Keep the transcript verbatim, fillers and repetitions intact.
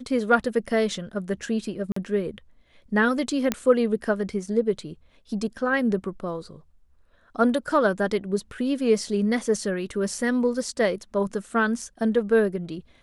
his ratification of the Treaty of Madrid. Now that he had fully recovered his liberty, he declined the proposal. Under colour that it was previously necessary to assemble the states both of France and of Burgundy